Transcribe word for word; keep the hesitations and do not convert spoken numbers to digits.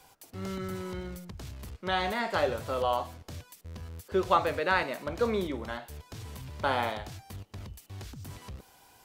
อืมนายแน่ใจเหรอเซอร์ล็อกคือความเป็นไปได้เนี่ยมันก็มีอยู่นะแต่